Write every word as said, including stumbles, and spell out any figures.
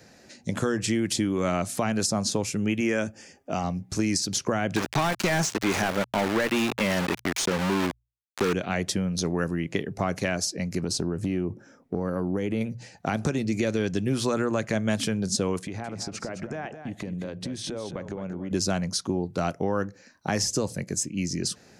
Encourage you to uh, find us on social media. Um, please subscribe to the podcast if you haven't already. And if you're so moved, go to iTunes or wherever you get your podcasts and give us a review or a rating. I'm putting together the newsletter, like I mentioned. And so if you haven't subscribed to that, you can uh, do so by going to redesigning school dot org. I still think it's the easiest